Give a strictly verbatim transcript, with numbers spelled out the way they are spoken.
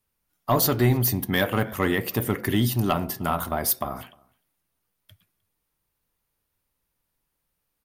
Außerdem sind mehrere Projekte für Griechenland nachweisbar.